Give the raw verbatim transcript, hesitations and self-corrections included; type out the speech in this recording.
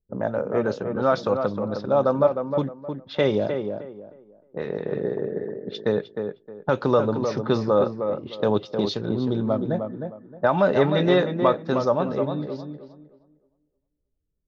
Yani öyle söyleyeyim. Üniversite ortamında mesela adamlar full, full şey yani. Ee, işte, işte takılalım, şu kızla işte, işte vakit geçirelim bilmem ne. ne. Ama evliliğe baktığın zaman evlilik